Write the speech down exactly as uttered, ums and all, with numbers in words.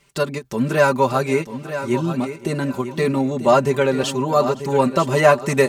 ಡಾಕ್ಟರ್ಗೆ ತೊಂದ್ರೆ ಆಗೋ ಹಾಗೆ ಎಲ್ ಮತ್ತೆ ನಂಗ್ ಹೊಟ್ಟೆ ನೋವು ಬಾಧೆಗಳೆಲ್ಲ ಶುರುವಾಗತ್ತೋ ಅಂತ ಭಯ ಆಗ್ತಿದೆ.